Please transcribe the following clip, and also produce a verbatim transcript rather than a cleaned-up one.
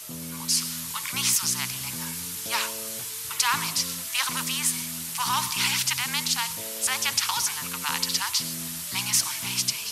muss und nicht so sehr die Länge. Ja, und damit wäre bewiesen, worauf die Hälfte der Menschheit seit Jahrtausenden gewartet hat. Länge ist unwichtig.